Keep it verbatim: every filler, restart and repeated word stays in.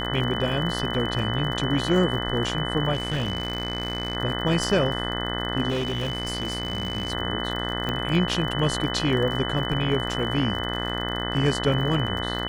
Mais madame, said D'Artagnan, to reserve a portion for my friend. Like myself, he laid an emphasis on these words, an ancient musketeer of the company of Tréville. He has done wonders.